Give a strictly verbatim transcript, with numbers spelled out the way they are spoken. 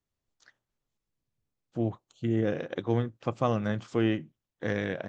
porque, é como a gente tá falando, né? A gente foi, é,